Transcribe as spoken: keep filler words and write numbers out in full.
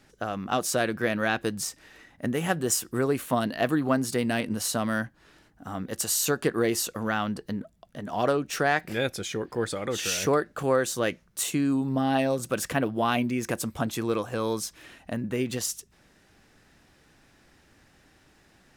um, outside of Grand Rapids. And they have this really fun, every Wednesday night in the summer, um, it's a circuit race around an an auto track. Yeah, it's a short course auto track. Short course, like two miles, but it's kind of windy. It's got some punchy little hills. And they just...